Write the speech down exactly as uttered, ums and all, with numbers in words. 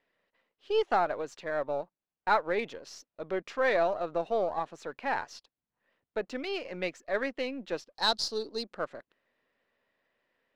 He thought it was terrible, outrageous, a betrayal of the whole officer caste. But to me it makes everything just absolutely perfect.